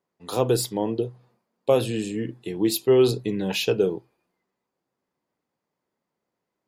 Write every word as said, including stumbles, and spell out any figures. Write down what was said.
Grabesmond, Pazuzu et Whispers in a Shadow.